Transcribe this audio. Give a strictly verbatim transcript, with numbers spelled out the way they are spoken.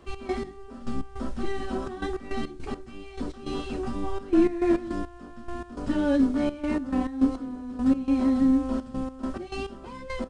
stood their ground to win. The